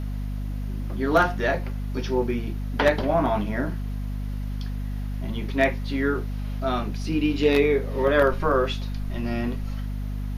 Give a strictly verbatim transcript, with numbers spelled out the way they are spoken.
your left deck, which will be deck one on here, and you connect it to your um, C D J or whatever first, and then